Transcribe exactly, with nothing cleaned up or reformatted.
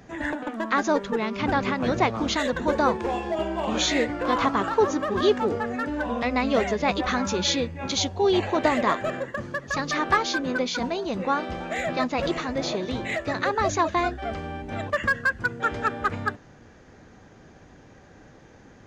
阿奏突然看到他牛仔裤上的破洞，于是要他把裤子补一补，而男友则在一旁解释这是故意破洞的。相差八十年的审美眼光，让在一旁的雪莉跟阿嬷笑翻。